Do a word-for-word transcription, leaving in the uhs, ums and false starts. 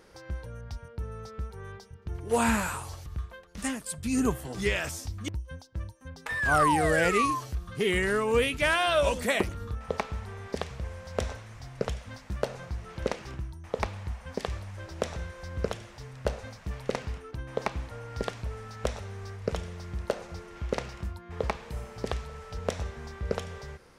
Wow, that's beautiful. Yes. Are you ready? Here we go. Okay.